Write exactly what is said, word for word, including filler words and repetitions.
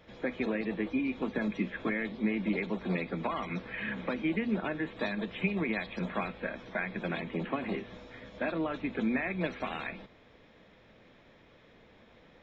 speculated that E equals mc squared may be able to make a bomb, but he didn't understand the chain reaction process back in the nineteen twenties. That allows you to magnify